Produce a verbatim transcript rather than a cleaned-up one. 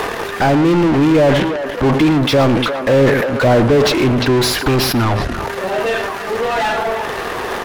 I mean, we are putting junk, uh, garbage into space now.